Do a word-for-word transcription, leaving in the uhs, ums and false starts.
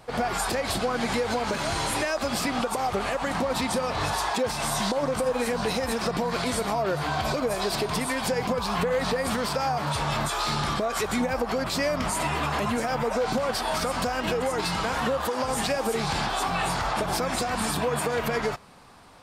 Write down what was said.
Takes one to give one, but nothing seemed to bother him. Every punch he took just motivated him to hit his opponent even harder. Look at that, just continue to take punches. Very dangerous style. But if you have a good chin and you have a good punch, sometimes it works. Not good for longevity, but sometimes it's worked very effective.